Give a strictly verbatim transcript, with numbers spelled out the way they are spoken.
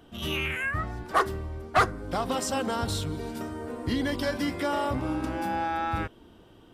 Τα βάσανά σου είναι και δικά μου.